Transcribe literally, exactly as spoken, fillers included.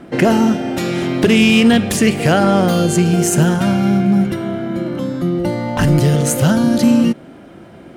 Prý nepřichází sám, anděl stáří.